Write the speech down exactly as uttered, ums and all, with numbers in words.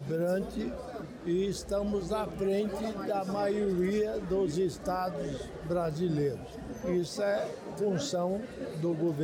E estamos à frente da maioria dos estados brasileiros. Isso é função do governo.